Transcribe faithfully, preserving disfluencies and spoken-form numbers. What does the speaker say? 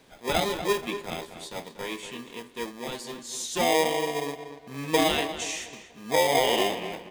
Well, it would be cause for celebration if there wasn't so much wrong.